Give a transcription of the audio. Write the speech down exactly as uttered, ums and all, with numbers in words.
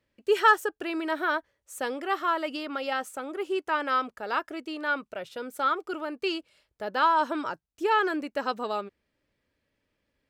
इतिहासप्रेमिणः सङ्ग्रहालये मया सङ्गृहीतानां कलाकृतीनां प्रशंसां कुर्वन्ति तदा अहम् अत्यानन्दितः भवामि।